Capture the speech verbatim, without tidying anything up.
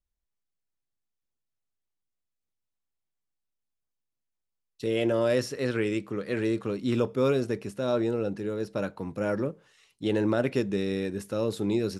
Sí, no, es, es ridículo, es ridículo. Y lo peor es de que estaba viendo la anterior vez para comprarlo y en el market de, de Estados Unidos